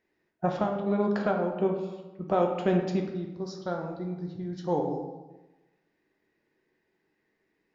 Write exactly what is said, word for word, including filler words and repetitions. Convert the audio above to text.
I found a little crowd of about twenty people surrounding the huge hall.